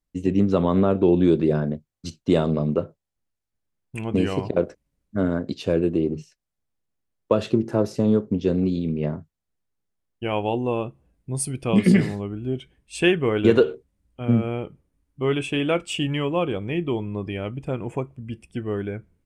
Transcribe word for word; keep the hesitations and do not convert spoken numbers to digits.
izlediğim zamanlar da oluyordu yani ciddi anlamda. Hadi Neyse ya. ki artık ha, içeride değiliz. Başka bir tavsiyen yok mu, canını yiyeyim ya? Ya valla nasıl bir tavsiyem olabilir? Şey Ya böyle da hı, eee, böyle şeyler çiğniyorlar ya. Neydi onun adı ya? Bir tane ufak bir bitki böyle.